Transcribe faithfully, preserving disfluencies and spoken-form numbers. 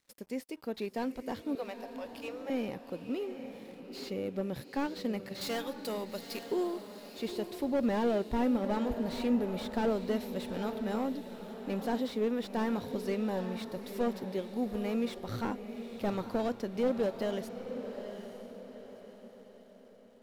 סטטיסטיקות שאיתן פתחנו גם את הפרקים הקודמים, שבמחקר שנקשר אותו בתיאור, שהשתתפו בו מעל אלפיים וארבע מאות נשים במשקל עודף ושמנות מאוד, נמצא ש-שבעים ושתיים אחוז מהמשתתפות דירגו בני משפחה כהמקור התדיר ביותר לסטטיסטיקות.